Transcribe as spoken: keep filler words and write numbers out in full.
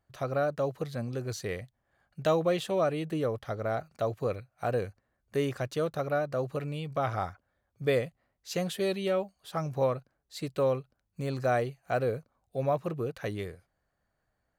थाग्रा दावफोरजों लोगोसे दावबायस'आरि दैयाव थाग्रा दावफोर आरो दै खाथियाव थाग्रा दावफोरनि बाहा, बे सेंक्सुयेरियाव सांभर, चीतल, नीलगाय आरो अमाफोरबो थायो।